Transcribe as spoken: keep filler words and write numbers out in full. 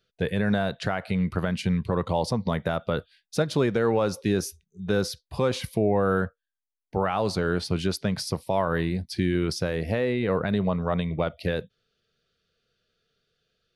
the Internet Tracking Prevention Protocol, something like that. But essentially there was this, this push for browsers, so just think Safari, to say, hey, or anyone running WebKit,